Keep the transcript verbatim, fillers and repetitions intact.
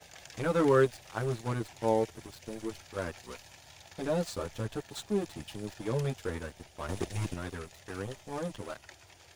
In other words, I was what is called a distinguished graduate, and as such I took to school teaching as the only trade I could find that needed neither experience nor intellect.